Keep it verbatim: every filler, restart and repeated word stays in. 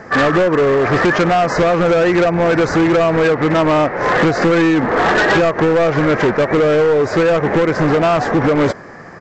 Ali dobro, što se tiče nas, važno je da igramo i da se igramo, jer pred nama predstoji jako važni mečevi, tako da je ovo sve jako korisno za nas, skupljamo